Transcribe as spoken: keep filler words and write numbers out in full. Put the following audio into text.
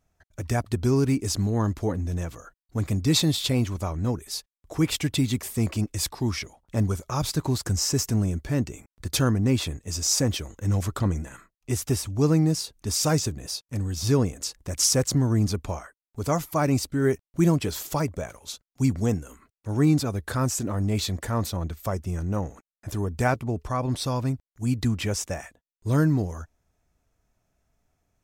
Adaptability is more important than ever. When conditions change without notice, quick strategic thinking is crucial. And with obstacles consistently impending, determination is essential in overcoming them. It's this willingness, decisiveness, and resilience that sets Marines apart. With our fighting spirit, we don't just fight battles, we win them. Marines are the constant our nation counts on to fight the unknown. And through adaptable problem solving, we do just that. Learn more